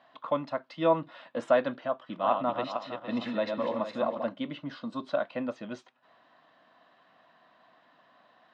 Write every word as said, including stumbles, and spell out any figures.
kontaktieren, es sei denn per Privatnachricht, ah, wenn ich vielleicht mal irgendwas will, aber dann gebe ich mich schon so zu erkennen, dass ihr wisst,